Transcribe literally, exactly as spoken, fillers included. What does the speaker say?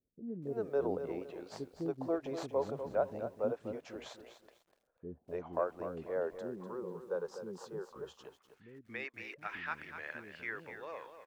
In the Middle Ages, the clergy spoke of nothing but a future state. They hardly cared to prove that a sincere Christian may be a happy man here below,